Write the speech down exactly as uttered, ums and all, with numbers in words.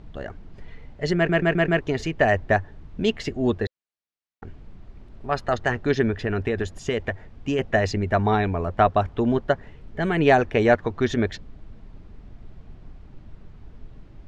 Esimerkkinä sitä, että miksi uutiset. Vastaus tähän kysymykseen on tietysti se, että tietäisi mitä maailmalla tapahtuu, mutta tämän jälkeen jatkokysymykset